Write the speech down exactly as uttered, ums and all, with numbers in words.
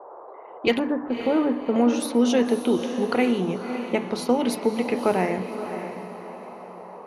Я дуже щасливий, що можу служити тут, в Україні, як посол Республіки Корея.